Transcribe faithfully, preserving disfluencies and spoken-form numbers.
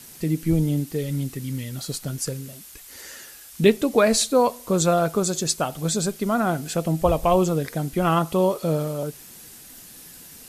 niente di più, niente, niente di meno sostanzialmente. Detto questo, cosa, cosa c'è stato? Questa settimana è stata un po' la pausa del campionato, eh,